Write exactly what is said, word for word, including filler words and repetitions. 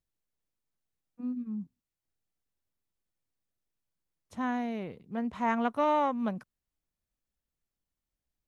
อืมใช่มันแพงแล้วก็เหมือน